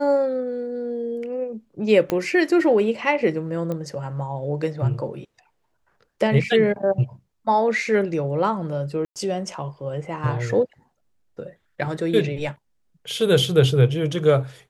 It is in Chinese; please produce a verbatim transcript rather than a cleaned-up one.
嗯，也不是，就是我一开始就没有那么喜欢猫，我更喜欢嗯，狗一点。但哎，那你是猫是流浪的，就是机缘巧合下收哦，养，对，然后就一直对，养。是的，是的，是的，就是这个